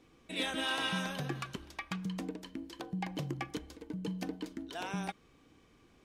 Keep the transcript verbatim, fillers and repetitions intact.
La